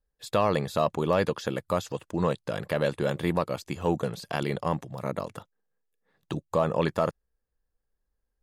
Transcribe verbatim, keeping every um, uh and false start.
Starling saapui laitokselle kasvot punoittain käveltyään rivakasti Hogan's Alleyn ampumaradalta. Tukkaan oli tarttunut